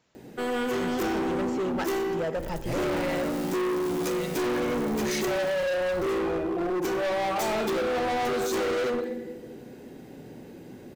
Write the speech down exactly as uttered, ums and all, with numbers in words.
Let's see what the other party have.